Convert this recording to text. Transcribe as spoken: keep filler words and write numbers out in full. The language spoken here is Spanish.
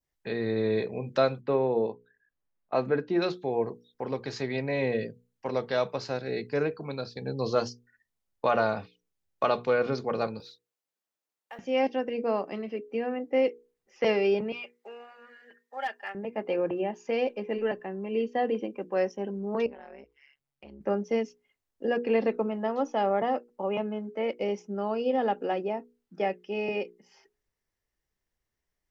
eh, un tanto advertidos por, por lo que se viene, por lo que va a pasar. Eh, ¿qué recomendaciones nos das para, para poder resguardarnos? Así es, Rodrigo. En efectivamente se viene un huracán de categoría C, es el huracán Melissa, dicen que puede ser muy grave. Entonces, lo que les recomendamos ahora, obviamente, es no ir a la playa, ya que